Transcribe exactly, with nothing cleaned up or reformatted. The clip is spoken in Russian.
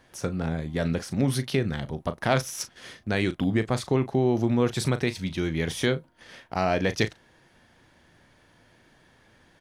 на Яндекс.Музыке, на Apple Podcasts, на Ютубе, поскольку вы можете смотреть видеоверсию. А для тех,